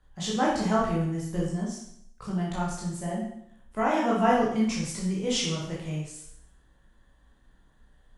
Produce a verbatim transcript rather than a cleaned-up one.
"I should like to help you in this business," Clement Austin said, "for I have a vital interest in the issue of the case."